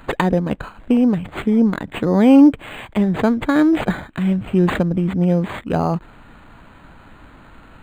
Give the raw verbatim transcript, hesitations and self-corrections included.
either my coffee, my tea, my drink, and sometimes I infuse some of these meals, y'all.